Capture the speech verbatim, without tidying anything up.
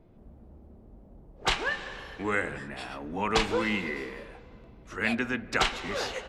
Well now, what have we here? Friend of the Duchess?